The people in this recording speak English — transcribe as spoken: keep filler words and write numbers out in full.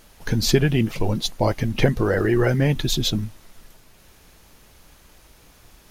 Considered influenced by contemporary Romanticism.